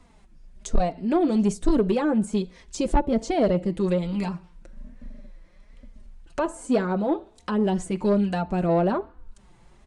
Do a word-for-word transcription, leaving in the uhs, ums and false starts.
Cioè, no, non disturbi, anzi, ci fa piacere che tu venga. Passiamo alla seconda parola,